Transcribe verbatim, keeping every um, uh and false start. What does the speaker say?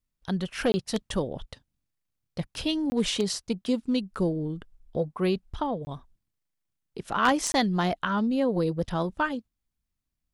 and the traitor thought, "The king wishes to give me gold or great power. If I send my army away without fight,